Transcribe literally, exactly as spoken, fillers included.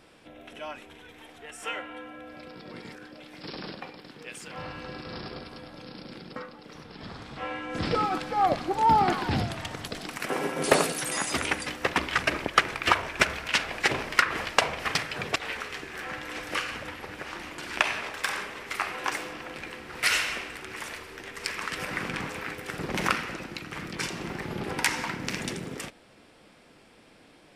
Johnny. Yes, sir. Wait here. Yes, sir. Let's go, let's go! Come on!